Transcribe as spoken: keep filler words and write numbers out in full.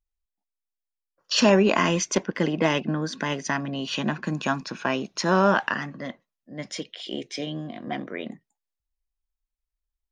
Cherry eye is typically diagnosed by examination of conjunctiva and the nidificating membrane.